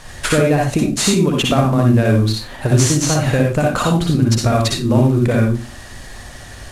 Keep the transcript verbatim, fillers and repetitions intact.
Afraid I think too much about my nose, ever since I heard that compliment about it long ago.